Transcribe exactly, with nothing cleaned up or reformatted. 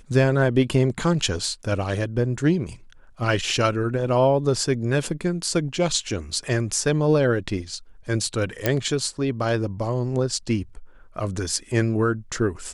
Then I became conscious that I had been dreaming. I shuddered at all the significant suggestions and similarities, and stood anxiously by the boundless deep of this inward truth.